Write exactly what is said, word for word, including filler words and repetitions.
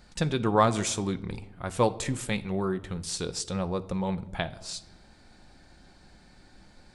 Tempted to rise or salute me, I felt too faint and worried to insist, and I let the moment pass.